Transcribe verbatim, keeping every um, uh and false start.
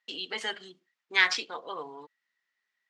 Chị bây giờ thì nhà chị có ở